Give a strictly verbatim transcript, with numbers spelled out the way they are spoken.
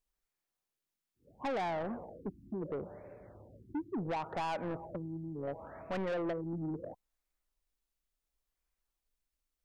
Hello, it's Phoebe. You can walk out in the same year when you're alone in the